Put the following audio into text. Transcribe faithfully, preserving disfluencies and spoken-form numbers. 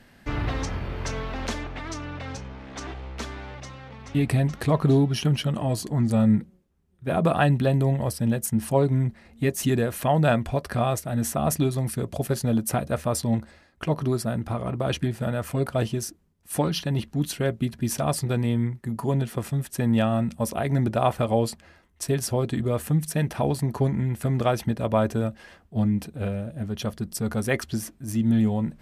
Ihr kennt Clockedo bestimmt schon aus unseren Werbeeinblendungen aus den letzten Folgen. Jetzt hier der Founder im Podcast, eine SaaS-Lösung für professionelle Zeiterfassung. Clockedo ist ein Paradebeispiel für ein erfolgreiches, vollständig Bootstrap B zwei B SaaS-Unternehmen, gegründet vor fünfzehn Jahren, aus eigenem Bedarf heraus, zählt es heute über fünfzehntausend Kunden, fünfunddreißig Mitarbeiter und äh, erwirtschaftet ca. sechs bis sieben Millionen